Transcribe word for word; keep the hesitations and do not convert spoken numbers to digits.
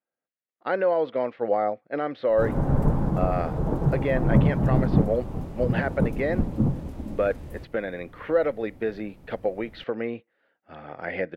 I know I was gone for a while, and I'm sorry. Uh, again, I can't promise it won't, won't happen again, but it's been an incredibly busy couple weeks for me. Uh, I had the